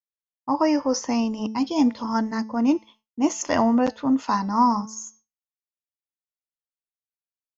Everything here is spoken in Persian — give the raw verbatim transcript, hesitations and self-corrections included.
آقای حسینی اگه امتحان نکنین نصف عمرتون فناست.